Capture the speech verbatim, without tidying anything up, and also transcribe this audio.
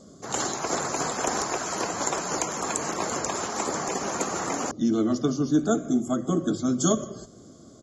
I la nostra societat té un factor que és el joc,